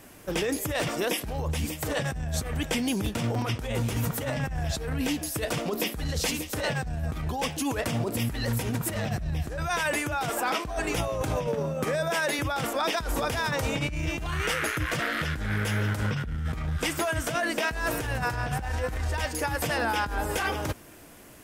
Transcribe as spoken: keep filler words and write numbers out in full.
Lente, yes, more, he's set. Sherry can me on my bed, he's set. Sherry heap set, multi-filler sheet set. Go through it, multi-filler team set. Everybody was somebody, oh. Everybody was swagger, swagger. This one is all the Ghana salad, and the recharge car salad.